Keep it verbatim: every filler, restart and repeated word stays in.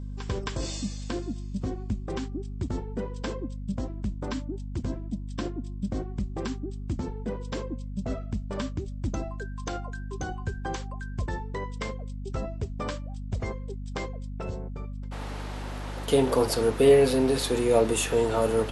Game console repairs. In this video I'll be showing how to